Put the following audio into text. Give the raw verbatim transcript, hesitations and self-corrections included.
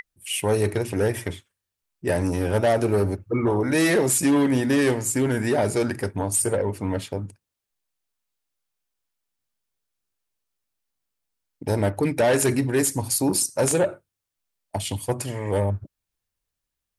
شوية كده في الآخر. يعني غادة عادل وهي بتقول له ليه يا وسيوني ليه يا وسيوني، دي عايز أقول لك كانت مؤثرة أوي في المشهد ده. ده أنا كنت عايز أجيب ريس مخصوص أزرق عشان خاطر